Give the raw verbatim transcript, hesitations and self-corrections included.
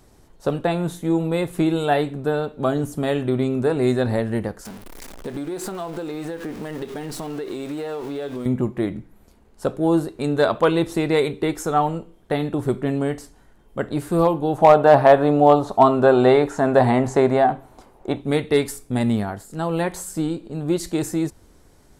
Sometimes you may feel like the burn smell during the laser head reduction. The duration of the laser treatment depends on the area we are going to treat. Suppose in the upper lips area it takes around ten to fifteen minutes, but if you have go for the hair removals on the legs and the hands area, it may take many hours. Now let's see in which cases